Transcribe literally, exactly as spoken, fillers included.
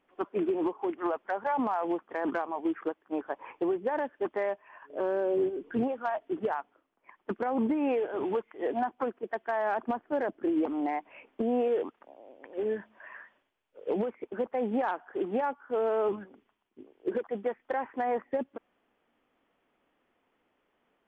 по тиждень виходила програма, а в Остра Абрама вийшла книга. І ось зараз це е, книга «Як». Справді, ось настільки така атмосфера приємна. І е, ось це «Як». Як е, гэта бясстрашнае эсэ